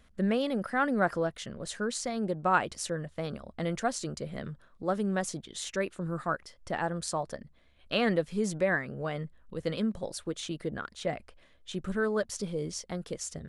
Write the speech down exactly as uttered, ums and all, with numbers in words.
The main and crowning recollection was her saying goodbye to Sir Nathaniel and entrusting to him loving messages straight from her heart to Adam Salton, and of his bearing when, with an impulse which she could not check, she put her lips to his and kissed him.